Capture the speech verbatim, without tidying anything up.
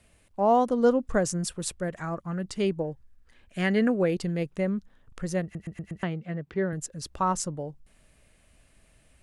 All the little presents were spread out on a table, and in a way to make them present an appearance as possible.